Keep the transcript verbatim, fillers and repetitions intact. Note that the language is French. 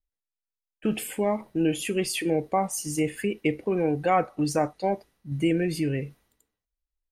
Toutefois, ne surestimons pas ses effets et prenons garde aux attentes démesurées.